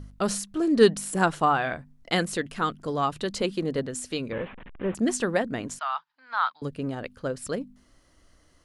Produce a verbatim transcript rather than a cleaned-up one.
"A splendid sapphire," answered Count Golofta, taking it in his finger, but as Mister Redmayne saw, not looking at it closely.